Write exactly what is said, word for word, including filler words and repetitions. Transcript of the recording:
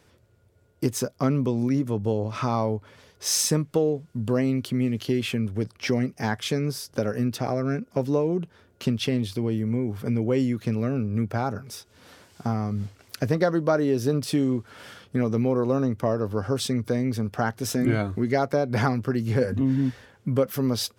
It's unbelievable how simple brain communication with joint actions that are intolerant of load can change the way you move and the way you can learn new patterns. Um, I think everybody is into, you know, the motor learning part of rehearsing things and practicing. Yeah. We got that down pretty good. Mm-hmm. But from a